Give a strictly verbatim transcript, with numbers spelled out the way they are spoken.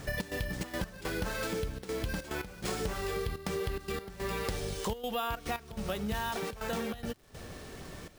Cobarde acompanhar também.